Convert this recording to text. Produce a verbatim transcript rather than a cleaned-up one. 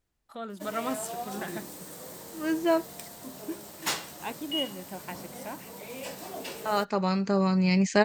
خالص برا مصر كلها. بالظبط. اكيد بتوحشك صح؟ اه طبعا طبعا، يعني صراحة